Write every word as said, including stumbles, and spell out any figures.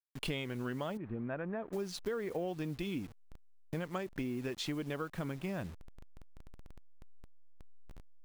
came and reminded him that Annette was very old indeed, and it might be that she would never come again.